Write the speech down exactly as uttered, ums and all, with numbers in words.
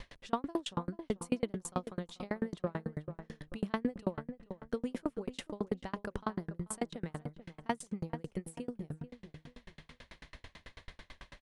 Jean Valjean had seated himself on a chair in the drawing room, behind the door, the leaf of which folded back upon him in such a manner as to nearly conceal him.